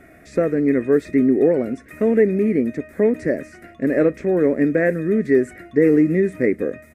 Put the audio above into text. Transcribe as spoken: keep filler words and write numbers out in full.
Southern University New Orleans held a meeting to protest an editorial in Baton Rouge's daily newspaper.